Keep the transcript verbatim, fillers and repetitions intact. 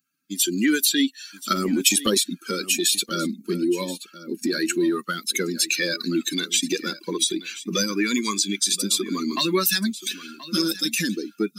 It's annuity, um, which is basically purchased um, when you are of the age where you're about to go into care, and you can actually get that policy. But they are the only ones in existence at the moment. Are they worth having? Uh, they can be, but